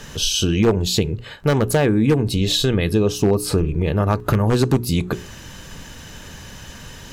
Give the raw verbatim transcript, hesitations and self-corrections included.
实用性。那么在于用即视美这个说辞里面，那它可能会是不及格。